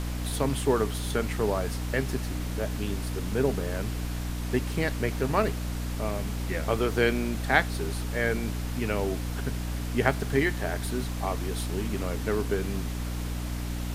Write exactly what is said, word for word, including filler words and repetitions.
some sort of centralized entity, that means the middleman, they can't make their money um, yeah. other than taxes. And, you know, you have to pay your taxes, obviously. You know, I've never been